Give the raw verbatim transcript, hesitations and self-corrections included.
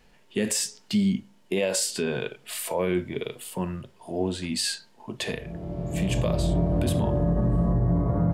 Jetzt die erste Folge von Rosis Hotel. Viel Spaß, bis morgen.